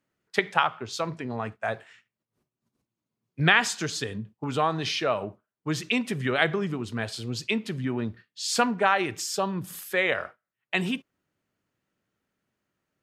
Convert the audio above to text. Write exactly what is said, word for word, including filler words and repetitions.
TikTok or something like that. Masterson, who was on the show, was interviewing, I believe it was Masterson, was interviewing some guy at some fair. And he